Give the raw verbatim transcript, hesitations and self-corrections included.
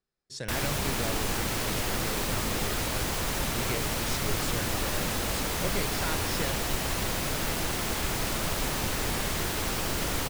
Listen, I don't do well with you get used to certain variables. Okay, top shift.